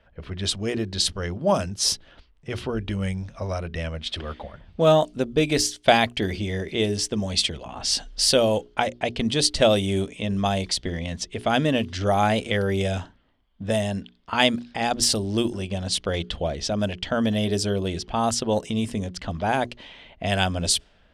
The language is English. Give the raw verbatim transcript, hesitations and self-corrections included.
If we just waited to spray once, if we're doing a lot of damage to our corn? Well, the biggest factor here is the moisture loss. So I, I can just tell you in my experience, if I'm in a dry area, then I'm absolutely going to spray twice. I'm going to terminate as early as possible anything that's come back, and I'm going to